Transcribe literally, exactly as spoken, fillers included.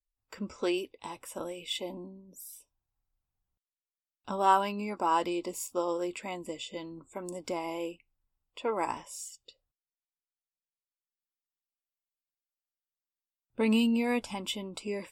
complete exhalations, allowing your body to slowly transition from the day to rest. Bringing your attention to your